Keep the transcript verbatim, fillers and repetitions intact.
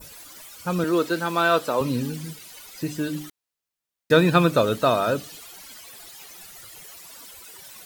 他们如果真他妈要找你，其实相信他们找得到啊。